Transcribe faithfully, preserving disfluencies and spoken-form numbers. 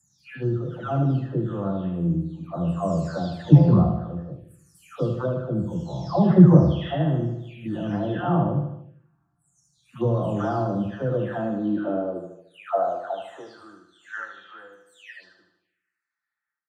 there's administration of that paper. So that's in football. Okay, correct. And the N I L will allow, instead of having a